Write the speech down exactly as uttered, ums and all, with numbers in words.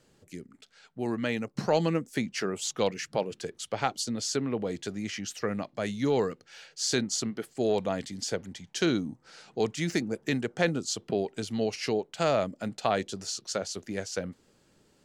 argument will remain a prominent feature of Scottish politics, perhaps in a similar way to the issues thrown up by Europe since and before nineteen seventy-two? Or do you think that independent support is more short-term and tied to the success of the S N P?